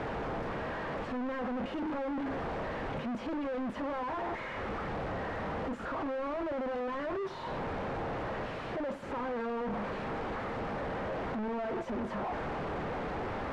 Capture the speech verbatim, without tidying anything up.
So I'm now going to keep on continuing to work this hot and roll all the way around in a spiral right to the top.